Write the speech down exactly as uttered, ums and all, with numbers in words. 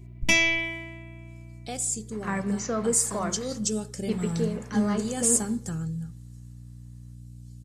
È situata a San Giorgio a Cremano, in via Sant'Anna.